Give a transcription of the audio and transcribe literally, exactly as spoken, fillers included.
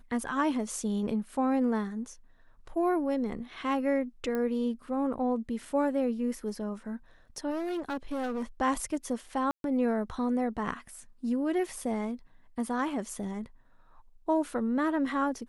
as I have seen in foreign lands, poor women, haggard, dirty, grown old before their youth was over, toiling uphill with baskets of foul manure upon their backs, you would have said, as I have said, "Oh, for Madam How to